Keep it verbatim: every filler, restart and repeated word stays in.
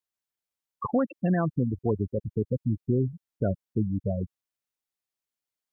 Quick announcement before this episode, got some good stuff for you guys.